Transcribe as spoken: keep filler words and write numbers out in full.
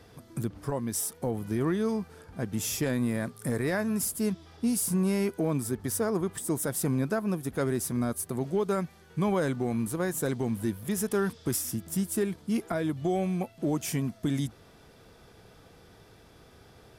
The Promise of the Real, обещание реальности, и с ней он записал и выпустил совсем недавно, в декабре две тысячи семнадцатого года, новый альбом. Называется альбом The Visitor, Посетитель, и альбом очень политический.